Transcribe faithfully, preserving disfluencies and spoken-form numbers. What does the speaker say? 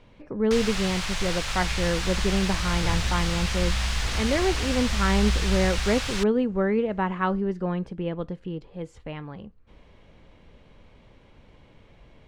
really began to feel the pressure with getting behind on finances, and there was even times where Rick really worried about how he was going to be able to feed his family.